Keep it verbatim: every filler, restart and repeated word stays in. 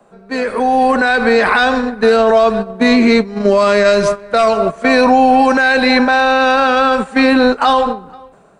يسبحون بحمد ربهم ويستغفرون لمن في الأرض